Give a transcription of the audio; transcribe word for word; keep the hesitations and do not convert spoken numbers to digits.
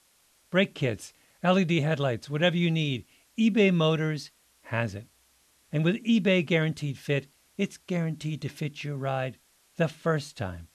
Brake kits, L E D headlights, whatever you need, eBay Motors has it. And with eBay Guaranteed Fit, it's guaranteed to fit your ride the first time.